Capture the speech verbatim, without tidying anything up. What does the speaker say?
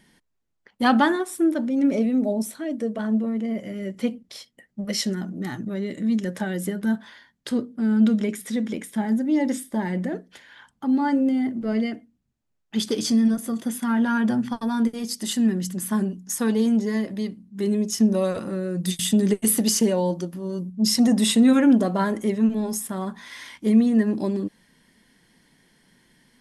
Ya ben aslında benim evim olsaydı ben böyle e, tek başına yani böyle villa tarzı ya da tu, e, dubleks, tripleks tarzı bir yer isterdim. Ama hani böyle işte içini nasıl tasarlardım falan diye hiç düşünmemiştim. Sen söyleyince bir benim için böyle e, düşünülesi bir şey oldu bu. Şimdi düşünüyorum da ben evim olsa eminim onun